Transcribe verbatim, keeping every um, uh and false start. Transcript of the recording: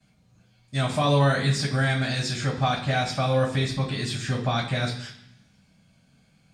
You know, follow our Instagram at It's a Show Podcast. Follow our Facebook at It's a Show Podcast.